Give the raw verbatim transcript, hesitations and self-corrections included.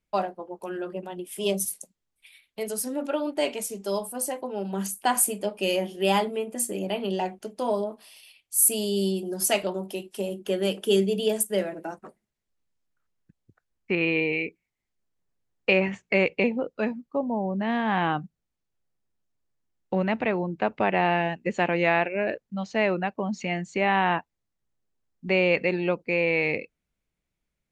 ahora, como con lo que manifiesto. Entonces me pregunté que si todo fuese como más tácito, que realmente se diera en el acto todo, si, no sé, como que, que, que de- ¿qué dirías de verdad? Sí, es, eh, es, es como una, una pregunta para desarrollar, no sé, una conciencia de, de lo que